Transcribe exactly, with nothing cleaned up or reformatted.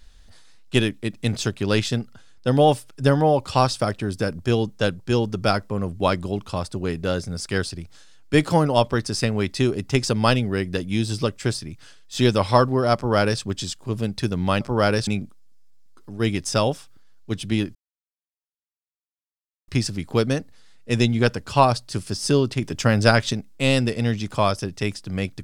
get it, it in circulation. They're more they're more cost factors that build that build the backbone of why gold costs the way it does in the scarcity. Bitcoin operates the same way too. It takes a mining rig that uses electricity. So you have the hardware apparatus, which is equivalent to the mining apparatus rig itself, which would be a piece of equipment. And then you got the cost to facilitate the transaction and the energy cost that it takes to make the